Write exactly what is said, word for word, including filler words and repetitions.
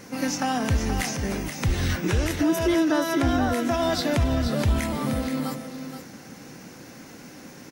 मुस्लिम बस नहीं